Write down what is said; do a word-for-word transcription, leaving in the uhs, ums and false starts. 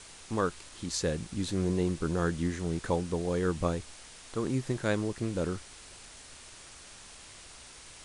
"Mark," he said, using the name Bernard usually called the lawyer by, "don't you think I am looking better?"